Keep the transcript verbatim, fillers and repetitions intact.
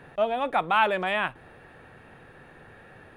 เอองั้นก็กลับบ้านเลยไหมอ่ะ